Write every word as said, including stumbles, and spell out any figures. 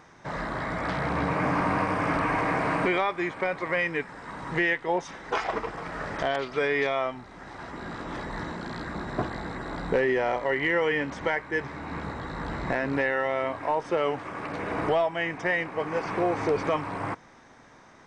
We love these Pennsylvania vehicles as they um, they uh, are yearly inspected, and they're uh, also well maintained from this school system.